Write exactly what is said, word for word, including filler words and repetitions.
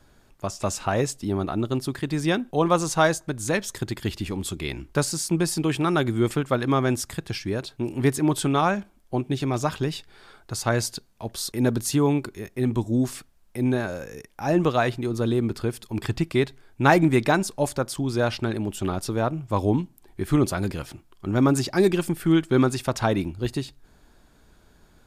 Was das heißt, jemand anderen zu kritisieren und was es heißt, mit Selbstkritik richtig umzugehen. Das ist ein bisschen durcheinander gewürfelt, weil immer, wenn es kritisch wird, wird es emotional und nicht immer sachlich. Das heißt, ob es in der Beziehung, im Beruf, in äh, allen Bereichen, die unser Leben betrifft, um Kritik geht, neigen wir ganz oft dazu, sehr schnell emotional zu werden. Warum? Wir fühlen uns angegriffen. Und wenn man sich angegriffen fühlt, will man sich verteidigen, richtig?